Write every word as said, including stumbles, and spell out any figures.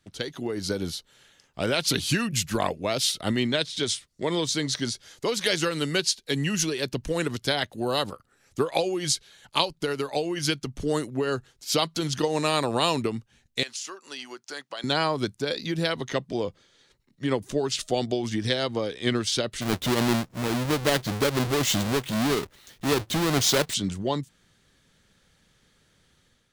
takeaways that is uh, that's a huge drought, Wes. I mean, that's just one of those things because those guys are in the midst and usually at the point of attack wherever. They're always out there. They're always at the point where something's going on around them. And certainly you would think by now that, that you'd have a couple of, you know, forced fumbles. You'd have an interception or two. I mean, you, know, you go back to Devin Bush's rookie year. He had two interceptions, one